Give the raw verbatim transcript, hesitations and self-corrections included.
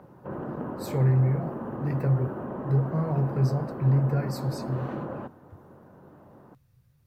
Sur les murs, des tableaux, dont un représente Léda et son cire.